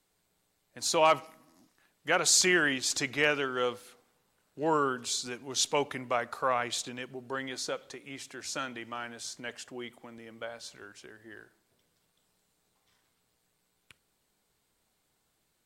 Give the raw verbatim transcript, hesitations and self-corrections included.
And so I've got a series together of words that was spoken by Christ, and it will bring us up to Easter Sunday, minus next week when the ambassadors are here.